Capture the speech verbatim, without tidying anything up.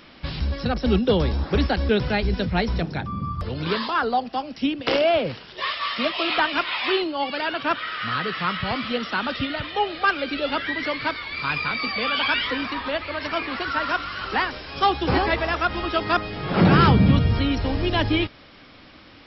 สนับสนุนโดยบริษัทเกลือไกรเอ็นเตอร์ไพรส์จำกัดโรงเรียนบ้านลองตองทีม A เสียงปืนดังครับวิ่งออกไปแล้วนะครับมาด้วยความพร้อมเพรียงสามัคคีและมุ่งมั่นเลยทีเดียวครับคุณผู้ชมครับผ่านสามสิบเมตรแล้วนะครับสี่สิบเมตรกำลังจะเข้าสู่เส้นชัยครับและเข้าสู่เส้นชัยไปแล้วครับคุณผู้ชมครับ เก้าจุดสี่ศูนย์ วินาที